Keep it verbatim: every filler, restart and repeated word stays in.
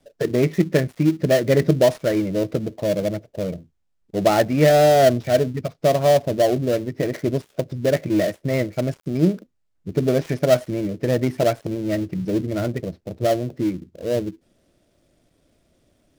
لقيت في التنسيق تلاقي جالي طب قصر عيني اللي هو طب القاهرة، جامعة القاهرة. وبعديها مش عارف جيت اختارها، فبقول لوالدتي قالت لي بص حط في بالك اللي اسنان خمس سنين، وطب بشري سبع سنين. قلت لها دي سبع سنين يعني انت بتزودي من عندك؟ لو اخترت بقى ممكن.